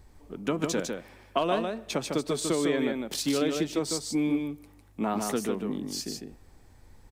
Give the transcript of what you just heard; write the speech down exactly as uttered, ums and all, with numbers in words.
Dobře, ale, ale často to jsou jen příležitostní následovníci.